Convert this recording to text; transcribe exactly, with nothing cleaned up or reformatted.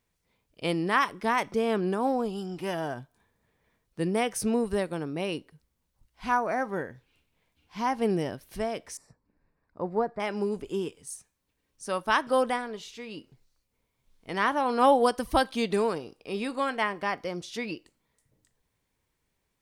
and not goddamn knowing uh, the next move they're going to make. However, having the effects of what that move is. So if I go down the street and I don't know what the fuck you're doing, and you're going down goddamn street,